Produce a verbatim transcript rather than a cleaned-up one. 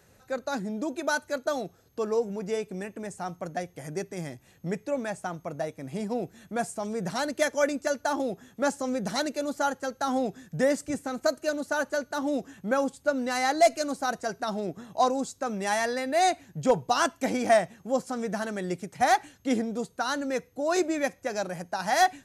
करता हिंदू की बात करता हूं तो लोग मुझे एक मिनट में सांप्रदायिक कह देते हैं। मित्रों, मैं सांप्रदायिक नहीं हूं, मैं संविधान के अकॉर्डिंग चलता हूं, मैं संविधान के अनुसार चलता हूं, देश की संसद के अनुसार चलता हूं, मैं उच्चतम न्यायालय के अनुसार चलता हूं। और उच्चतम न्यायालय ने जो बात कही है वो संविधान में लिखित है कि हिंदुस्तान में कोई भी व्यक्ति अगर रहता है